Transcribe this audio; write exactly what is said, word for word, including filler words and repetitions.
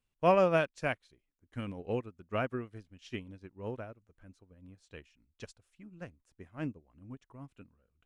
"Follow that taxi," the colonel ordered the driver of his machine as it rolled out of the Pennsylvania station, just a few lengths behind the one in which Grafton rode.